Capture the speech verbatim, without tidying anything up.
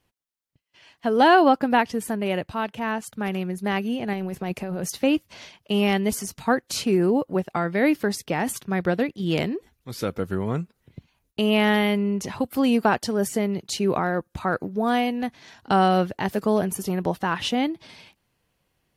Hello, welcome back to the Sunday Edit podcast. My name is Maggie and I am with my co-host Faith. And this is part two with our very first guest, my brother Ian. What's up, everyone? And hopefully you got to listen to our part one of ethical and sustainable fashion.